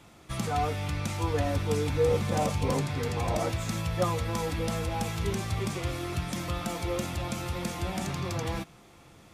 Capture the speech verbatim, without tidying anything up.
Stuck forever with a broken heart. Don't know where I keep the game. Tomorrow's not